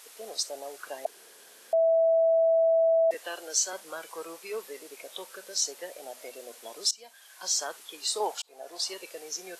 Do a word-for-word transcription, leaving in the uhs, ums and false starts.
Perché non stanno a Ucraina? Секретар на САД Марко Рубио вели дека топката сега е натерена на Русија, а САД ќе ги соопшти на Русија дека нејзиниот